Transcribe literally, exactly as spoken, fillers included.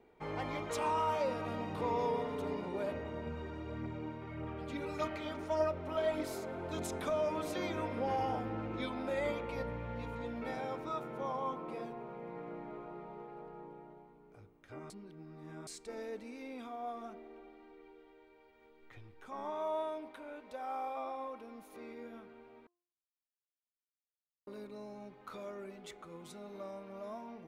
and you're tired and cold and wet, and you're looking for a place that's cozy and warm. You make it if you never forget. A constant, steady heart can conquer doubt and fear. A little courage goes a long, long way.